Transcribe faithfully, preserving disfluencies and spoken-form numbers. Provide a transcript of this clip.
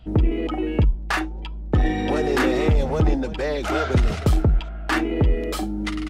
One in the hand, one in the bag, rubbing it.